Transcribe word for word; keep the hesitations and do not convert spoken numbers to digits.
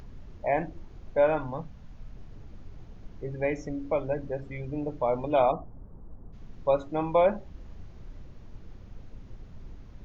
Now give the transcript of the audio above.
And term is very simple, like just using the formula. First number